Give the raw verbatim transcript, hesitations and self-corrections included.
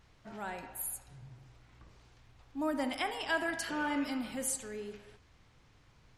writes, "More than any other time in history,